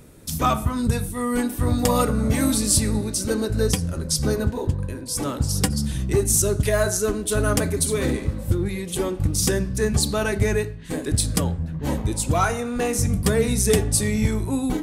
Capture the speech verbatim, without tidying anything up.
Far from different from what amuses you. It's limitless, unexplainable, and it's nonsense. It's sarcasm trying to make its way through your drunken sentence. But I get it, that you don't. That's why it may seem crazy to you.